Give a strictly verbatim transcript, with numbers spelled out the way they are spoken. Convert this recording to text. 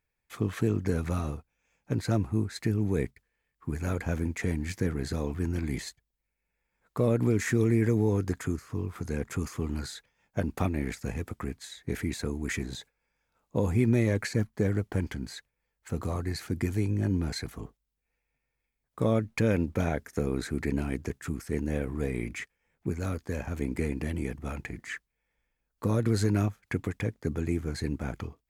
fulfilled their vow, and some who still wait, without having changed their resolve in the least. God will surely reward the truthful for their truthfulness, and punish the hypocrites, if he so wishes, or he may accept their repentance, for God is forgiving and merciful. God turned back those who denied the truth in their rage, without their having gained any advantage. God was enough to protect the believers in battle,